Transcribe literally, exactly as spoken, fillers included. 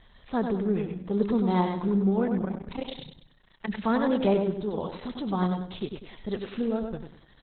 Inside the room, the little man grew more and more impatient, and finally gave the door such a violent kick that it flew open.